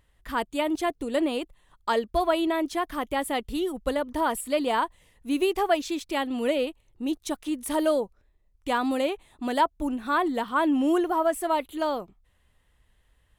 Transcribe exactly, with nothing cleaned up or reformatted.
खात्यांच्या तुलनेत अल्पवयीनांच्या खात्यासाठी उपलब्ध असलेल्या विविध वैशिष्ट्यांमुळे मी चकित झालो, त्यामुळे मला पुन्हा लहान मूल व्हावंसं वाटलं.